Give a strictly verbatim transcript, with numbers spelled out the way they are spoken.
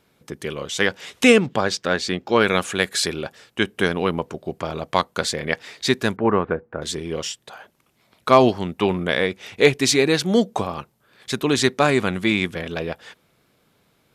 tiloissa ja tempaistaisiin koiran fleksillä tyttöjen uimapuku päällä pakkaseen ja sitten pudotettaisiin jostain. Kauhun tunne ei ehtisi edes mukaan. Se tulisi päivän viiveellä ja